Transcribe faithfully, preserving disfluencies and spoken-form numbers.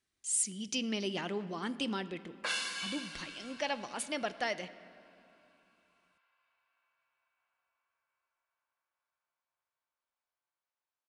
ಸೀಟಿನ ಮೇಲೆ ಯಾರೋ ವಾಂತಿ ಮಾಡಿಬಿಟ್ರು. ಅದು ಭಯಂಕರ ವಾಸನೆ ಬರ್ತಾ ಇದೆ.